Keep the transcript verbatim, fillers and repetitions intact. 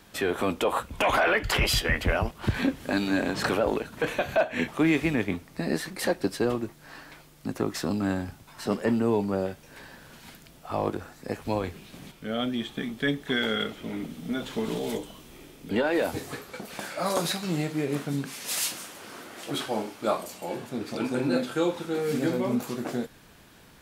Gewoon toch, toch elektrisch, weet je wel. En uh, het is geweldig. Goeie herinnering. Het is exact hetzelfde. Net ook zo'n uh, zo'n enorme uh, houder. Echt mooi. Ja, die is, ik denk uh, van net voor de oorlog. Ja, ja. Oh, sorry, heb je even... Dat is gewoon, ja, gewoon. Een, een net grotere... Ja,